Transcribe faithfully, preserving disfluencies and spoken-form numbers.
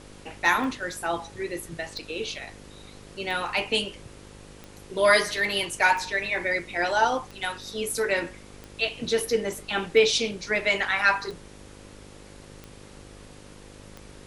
found herself through this investigation. You know, I think Laura's journey and Scott's journey are very parallel. You know, he's sort of just in this ambition driven, I have to